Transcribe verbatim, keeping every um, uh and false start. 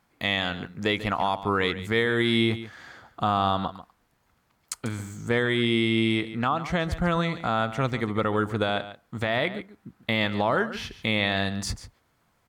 and they can operate very, um, very non-transparently. Uh, I'm trying to think of a better word for that. Vague and large, and